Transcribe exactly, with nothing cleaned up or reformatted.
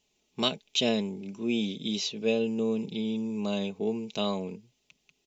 Makchang Gui is well known in my hometown